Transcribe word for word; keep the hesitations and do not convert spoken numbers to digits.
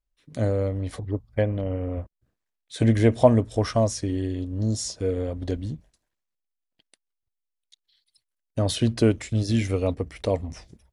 Euh, il faut que je prenne. euh, Celui que je vais prendre le prochain, c'est Nice, euh, Abu Dhabi. Et ensuite, euh, Tunisie, je verrai un peu plus tard, je m'en fous.